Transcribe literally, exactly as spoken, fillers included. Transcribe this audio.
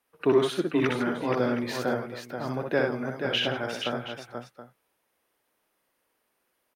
درسته بیرون آدم نیستن، اما درون بشر هستن.